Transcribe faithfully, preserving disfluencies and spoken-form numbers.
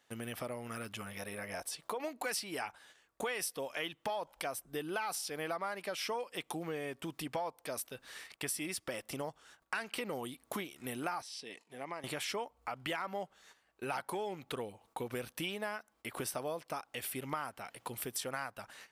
me ne farò una ragione, cari ragazzi. Comunque sia, questo è il podcast dell'Asse nella Manica Show e come tutti i podcast che si rispettino, anche noi qui nell'Asse nella Manica Show abbiamo la contro copertina e questa volta è firmata e confezionata